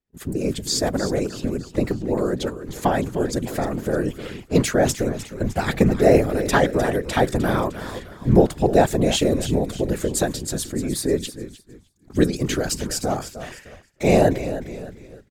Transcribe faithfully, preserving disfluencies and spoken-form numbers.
from the age of seven or eight, he would think of words or find words that he found very interesting. And back in the day, on a typewriter, type them out, multiple definitions, multiple different sentences for usage. Really interesting stuff. And